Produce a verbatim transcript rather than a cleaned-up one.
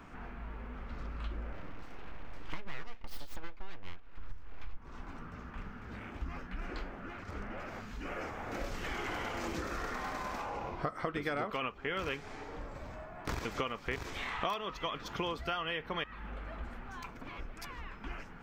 How, how did he get out? They've gone up here, I think. They've gone up here. Oh no, it's got it's closed down here. Come in.